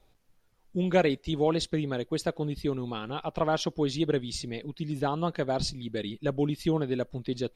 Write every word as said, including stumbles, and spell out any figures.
Ungaretti vuole esprimere questa condizione umana attraverso poesie brevissime, utilizzando anche versi liberi, l'abolizione della punteggiatura